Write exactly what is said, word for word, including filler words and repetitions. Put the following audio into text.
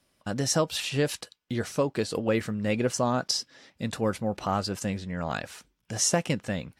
Uh, this helps shift your focus away from negative thoughts and towards more positive things in your life. The second thing